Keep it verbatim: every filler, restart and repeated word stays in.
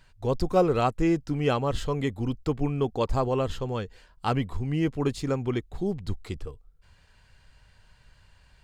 গতকাল রাতে তুমি আমার সঙ্গে গুরুত্বপূর্ণ কথা বলার সময় আমি ঘুমিয়ে পড়েছিলাম বলে খুব দুঃখিত।